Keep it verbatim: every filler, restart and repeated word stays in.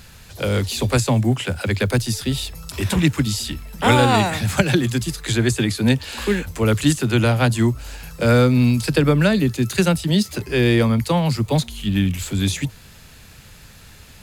euh, qui sont passés en boucle avec La Pâtisserie et Tous les policiers. Voilà, ah. les, voilà les deux titres que j'avais sélectionnés cool. pour la playlist de la radio. Euh, cet album-là, il était très intimiste et en même temps, je pense qu'il faisait suite